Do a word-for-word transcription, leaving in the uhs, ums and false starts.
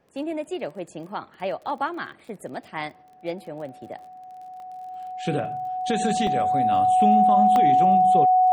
今天的记者会情况，还有奥巴马是怎么谈人权问题的？是的，这次记者会呢，中方最终做